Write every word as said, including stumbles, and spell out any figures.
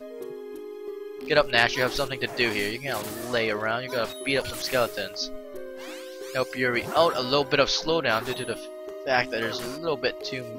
Get up, Nash. You have something to do here. You can't lay around. You gotta beat up some skeletons. Help Yuri out. A little bit of slowdown due to the fact that there's a little bit too